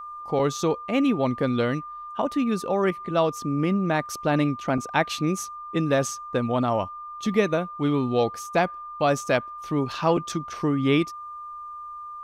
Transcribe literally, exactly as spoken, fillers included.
course so anyone can learn how to use Oracle Cloud's min-max planning transactions in less than one hour. Together, we will walk step by step through how to create